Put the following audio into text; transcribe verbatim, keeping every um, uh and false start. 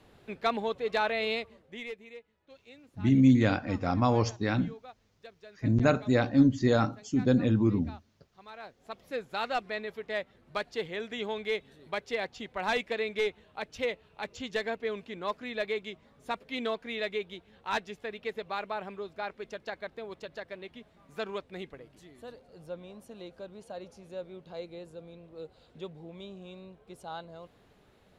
कम होते जा रहे हैं धीरे धीरे तो इन bi mila eta hamabostean jendartea ehuntzea zuten helburu. हमारा सबसे ज्यादा बेनिफिट है बच्चे हेल्दी होंगे, बच्चे अच्छी पढ़ाई करेंगे, अच्छे अच्छी जगह पे उनकी नौकरी लगेगी, सबकी नौकरी लगेगी। आज जिस तरीके से बार बार हम रोजगार पे चर्चा करते हैं वो चर्चा करने की जरूरत नहीं पड़ेगी। सर जमीन से लेकर भी सारी चीजें अभी उठाई गई, जमीन जो भूमिहीन किसान है